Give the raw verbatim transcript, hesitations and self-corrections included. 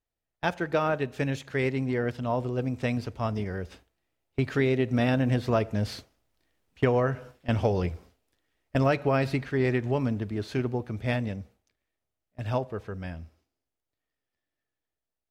After God had finished creating the earth and all the living things upon the earth, he created man in his likeness, pure and holy. And likewise he created woman to be a suitable companion and helper for man.